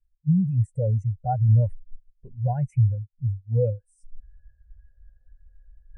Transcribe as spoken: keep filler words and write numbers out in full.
Reading stories is bad enough, but writing them is worse.